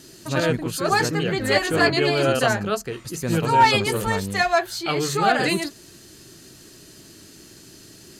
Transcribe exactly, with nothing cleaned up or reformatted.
Значит, Микуша, можете прийти разомерить сюда. Что? Я не слышу тебя вообще. Еще раз.